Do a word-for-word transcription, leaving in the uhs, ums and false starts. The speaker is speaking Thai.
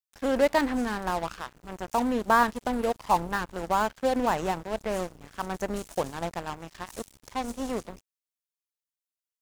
คือด้วยการทำงานเราอะค่ะมันจะต้องมีบ้างที่ต้องยกของหนักหรือว่าเคลื่อนไหวอย่างรวดเร็วอย่างเงี้ยค่ะมันจะมีผลอะไรกับเราไหมคะไอ้แท่นที่อยู่ตรง